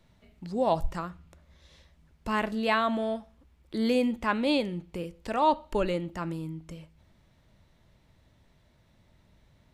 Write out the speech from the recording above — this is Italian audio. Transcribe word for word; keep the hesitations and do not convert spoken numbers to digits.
vuota. Parliamo lentamente, troppo lentamente.